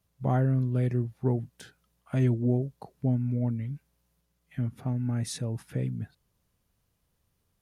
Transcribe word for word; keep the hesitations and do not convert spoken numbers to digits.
Byron later wrote, I awoke one morning and found myself famous.